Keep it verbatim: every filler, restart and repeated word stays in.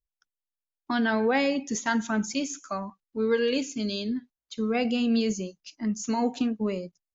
On our way to San Francisco, we were listening to reggae music and smoking weed.